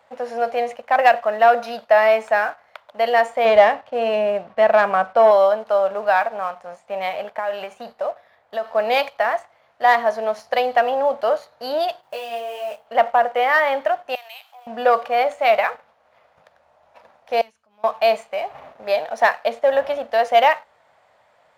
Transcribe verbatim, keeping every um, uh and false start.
Entonces no tienes que cargar con la ollita esa de la cera que derrama todo en todo lugar, no, entonces tiene el cablecito, lo conectas, la dejas unos treinta minutos y eh, la parte de adentro tiene un bloque de cera que es como este, bien, o sea, este bloquecito de cera